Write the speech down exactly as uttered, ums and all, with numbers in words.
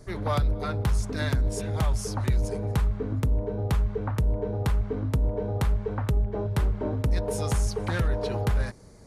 Everyone understands house music. It's a spiritual thing.